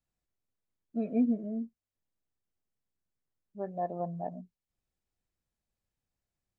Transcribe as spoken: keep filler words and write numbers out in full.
Mm-mm, mm-mm. Benar-benar.